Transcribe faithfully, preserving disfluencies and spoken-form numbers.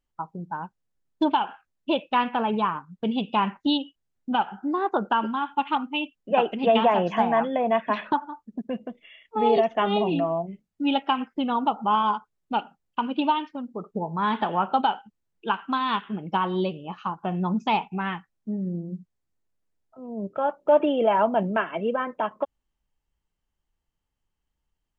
ค่ะคุณตาคือแบบเหตุการณ์แต่ละอย่างเป็นเหตุการณ์ที่แบบน่าจดจำมากเพราะทำให้ใหญ่แบบเป็นเหตุการณ์ใหญ่ๆแสทั้งนั้นบเลยนะคะ ๆ ใช่วีรกรรใช่มของน้องวีรกรรมคือน้องแบบว่าแบบทำให้ที่บ้านชวนปวดหัวมากแต่ว่าก็แบบรักมากเหมือนกันอะไรอย่างเงี้ยค่ะแต่น้องแสบมากอืมอืมก็ก็ดีแล้วเหมือนหมาที่บ้านตักก็